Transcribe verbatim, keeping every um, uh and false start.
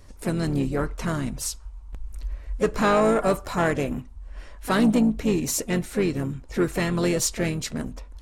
From the New York Times. The Power of Parting. Finding Peace and Freedom Through Family Estrangement.